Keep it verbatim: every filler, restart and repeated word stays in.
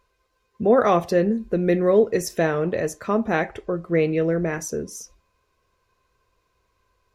More often, the mineral is found as compact or granular masses.